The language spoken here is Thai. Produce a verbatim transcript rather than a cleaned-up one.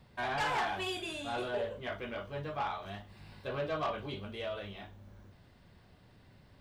ก็แฮปปี้ดีมาเลยอยากเป็นแบบเพื่อนเจ้าบ่าวไหมแต่เพื่อนเจ้าบ่าวเป็นผู้หญิงคนเดียวอะไรเงี้ย